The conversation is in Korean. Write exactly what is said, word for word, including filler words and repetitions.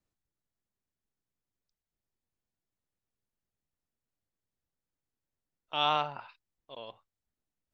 아, 어.